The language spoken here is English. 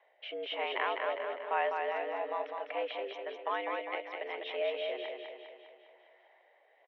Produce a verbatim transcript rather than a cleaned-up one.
chain algorithm requires no more multiplication than binary exponentiation.